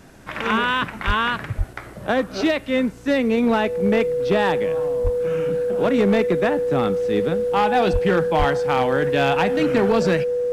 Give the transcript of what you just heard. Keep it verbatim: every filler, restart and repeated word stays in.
A chicken singing like Mick Jagger. What do you make of that, Tom Seaver? Ah, uh, that was pure farce, Howard. Uh, I think there was a